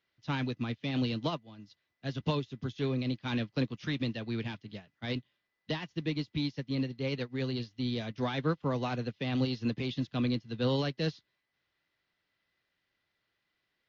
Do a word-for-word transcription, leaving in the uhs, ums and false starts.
time with my family and loved ones, as opposed to pursuing any kind of clinical treatment that we would have to get, right? That's the biggest piece at the end of the day that really is the uh, driver for a lot of the families and the patients coming into the villa like this.